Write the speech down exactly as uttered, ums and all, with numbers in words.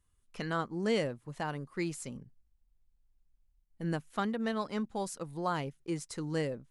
cannot live without increasing. And the fundamental impulse of life is to live.